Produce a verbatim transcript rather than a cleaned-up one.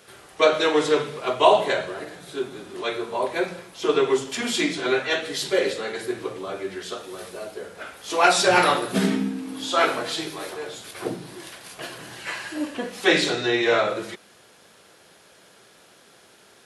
But there was a, a bulkhead, right? So, like a bulkhead. So there was two seats and an empty space. And I guess they put luggage or something like that there. So I sat on the side of my seat like this, facing the, uh, the